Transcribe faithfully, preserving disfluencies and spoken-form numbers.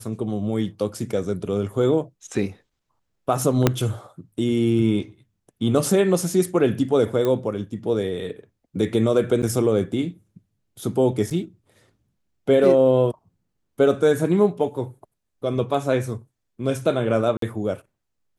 son como muy tóxicas dentro del juego. Sí. Pasa mucho. Y, y no sé, no sé si es por el tipo de juego, por el tipo de, de que no depende solo de ti. Supongo que sí, Eh, pero, pero te desanima un poco cuando pasa eso. No es tan agradable jugar.